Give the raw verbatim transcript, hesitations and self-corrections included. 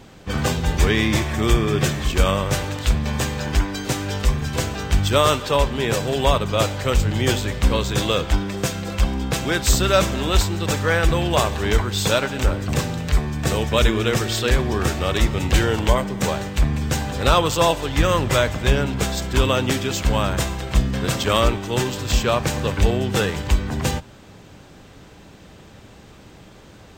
Way you could have John. John taught me a whole lot about country music because he loved it. We'd sit up and listen to the Grand Ole Opry every Saturday night. Nobody would ever say a word, not even during Martha White. And I was awful young back then, but still I knew just why that John closed the shop for the whole day.